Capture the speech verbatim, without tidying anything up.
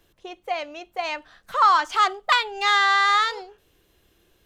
พี่เจมมี่เจมส์ขอฉันแต่งงาน